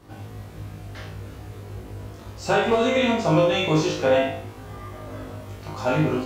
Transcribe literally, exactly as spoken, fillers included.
psychologically हम समझने की कोशिश करें तो खाली